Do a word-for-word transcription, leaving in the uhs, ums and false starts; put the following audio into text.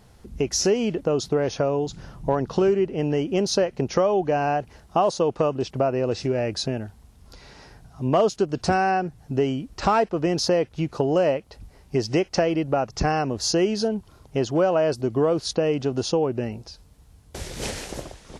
exceed those thresholds are included in the insect control guide, also published by the L S U Ag Center. Most of the time, the type of insect you collect is dictated by the time of season as well as the growth stage of the soybeans.